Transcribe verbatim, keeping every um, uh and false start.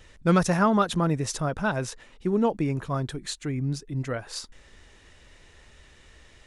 No matter how much money this type has, he will not be inclined to extremes in dress.